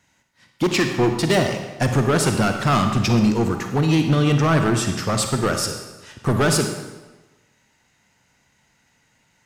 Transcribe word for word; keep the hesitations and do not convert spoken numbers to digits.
Get your quote today at Progressive dot com to join the over twenty-eight million drivers who trust Progressive. Progressive...